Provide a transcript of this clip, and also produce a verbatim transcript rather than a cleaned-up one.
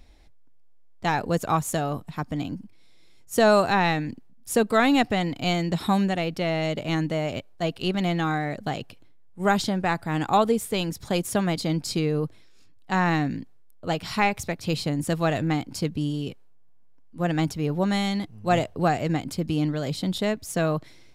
that was also happening. So, um, so growing up in, in the home that I did, and the, like, even in our like Russian background, all these things played so much into, um, like high expectations of what it meant to be, what it meant to be a woman, mm-hmm. what it, what it meant to be in relationships. So